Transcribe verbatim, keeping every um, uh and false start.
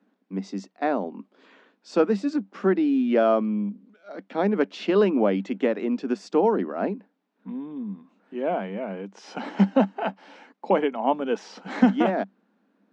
Missus Elm. So this is a pretty, um, a kind of a chilling way to get into the story, right? Mm, yeah, yeah, it's quite an ominous... yeah.